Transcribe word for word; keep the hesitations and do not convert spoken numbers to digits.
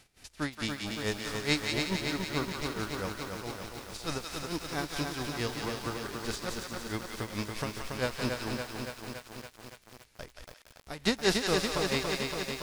three D and create so the front passenger wheel rubber just group from the front passenger wheel. I did this so